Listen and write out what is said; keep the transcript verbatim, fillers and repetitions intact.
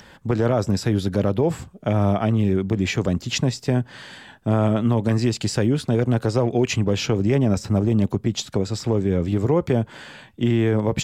Были разные союзы городов, они были еще в античности, но Ганзейский союз, наверное, оказал очень большое влияние на становление купеческого сословия в Европе. И вообще